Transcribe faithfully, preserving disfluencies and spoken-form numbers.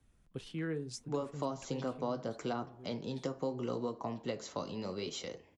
But here is the Work for Singapore, the club, an Interpol global complex for innovation.